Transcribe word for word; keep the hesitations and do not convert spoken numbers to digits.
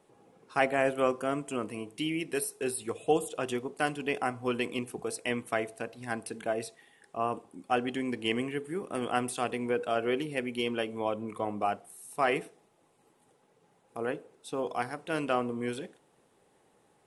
Hi guys, welcome to Nothing T V. This is your host Ajay Gupta, and today I'm holding Infocus M five thirty handset, guys. Uh, I'll be doing the gaming review. I'm starting with a really heavy game like Modern Combat five. Alright, so I have turned down the music.